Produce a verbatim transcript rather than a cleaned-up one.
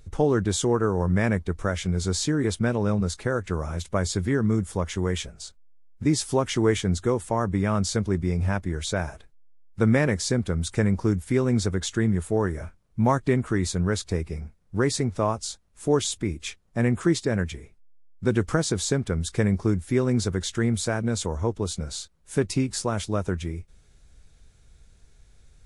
Bipolar disorder or manic depression is a serious mental illness characterized by severe mood fluctuations. These fluctuations go far beyond simply being happy or sad. The manic symptoms can include feelings of extreme euphoria, marked increase in risk-taking, racing thoughts, forced speech, and increased energy. The depressive symptoms can include feelings of extreme sadness or hopelessness, fatigue slash lethargy,